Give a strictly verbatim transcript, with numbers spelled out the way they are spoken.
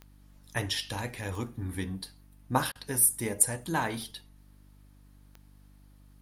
Ein starker Rückenwind macht es derzeit leicht.